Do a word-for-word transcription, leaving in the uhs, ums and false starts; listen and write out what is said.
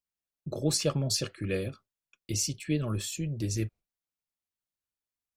Grossièrement circulaire, est situé dans le sud des Hébrides.